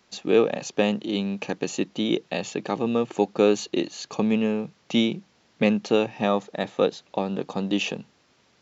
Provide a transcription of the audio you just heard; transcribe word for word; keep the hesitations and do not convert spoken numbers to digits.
will expand in capacity as the government focuses its community mental health efforts on the condition